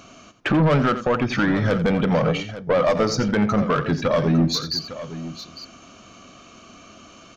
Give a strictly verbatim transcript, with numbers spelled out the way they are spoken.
two hundred forty-three had been demolished, while others had been converted to other uses.